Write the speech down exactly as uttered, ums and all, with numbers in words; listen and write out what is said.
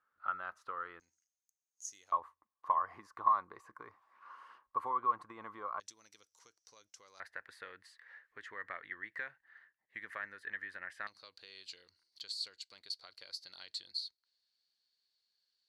on that story and see how far he's gone, basically. Before we go into the interview, I do want to give a quick plug to our last episodes, which were about Eureka. You can find those interviews on our SoundCloud page or just search Blinkist Podcast in iTunes.